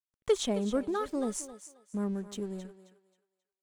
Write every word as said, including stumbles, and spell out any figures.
"The chambered nautilus," murmured Julia.